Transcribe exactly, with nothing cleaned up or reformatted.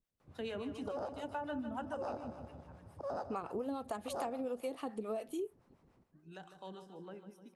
ملوخية وانتي ظبطيها فعلا النهارده وجيبي الملوخية. معقولة ما بتعرفيش تعملي ملوخية لحد دلوقتي؟ لا خالص والله، بصي